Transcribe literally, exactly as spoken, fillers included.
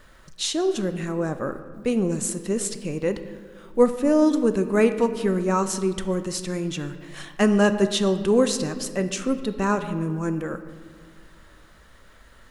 Children, however, being less sophisticated, were filled with a grateful curiosity toward the stranger, and left the chill doorsteps and trooped about him in wonder.